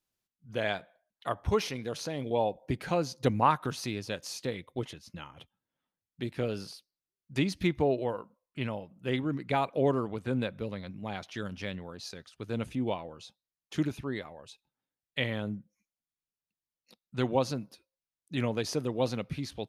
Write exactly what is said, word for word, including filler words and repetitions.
that are pushing, they're saying, well, because democracy is at stake, which it's not, because these people were, you know, they re- got order within that building in last year on January sixth, within a few hours, two to three hours. And there wasn't, you know, they said there wasn't a peaceful